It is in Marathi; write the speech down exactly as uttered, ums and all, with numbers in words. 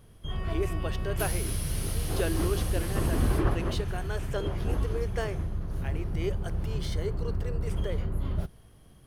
हे स्पष्टच आहे, जल्लोष करण्यासाठी प्रेक्षकांना संगीत मिळत आहे आणि ते अतिशय कृत्रिम दिसतंय.